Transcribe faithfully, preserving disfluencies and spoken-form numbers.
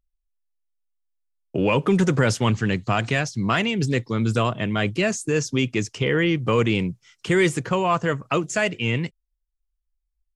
Welcome to the Press One for Nick podcast. My name is Nick Limsdahl, and my guest this week is Carrie Bodine. Carrie is the co-author of Outside In,